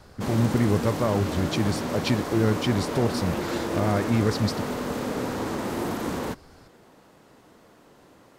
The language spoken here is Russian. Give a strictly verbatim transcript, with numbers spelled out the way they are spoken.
Полный привод от Audi через, через, через торсен и восьмиступенчатый.